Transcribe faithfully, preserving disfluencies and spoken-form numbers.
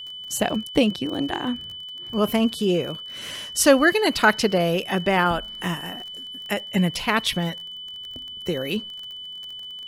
So thank you, Linda. Well, thank you. So we're going to talk today about uh, a, an attachment theory.